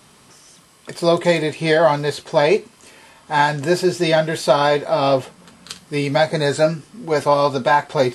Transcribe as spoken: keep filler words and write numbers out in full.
It's located here on this plate, and this is the underside of the mechanism with all the back plates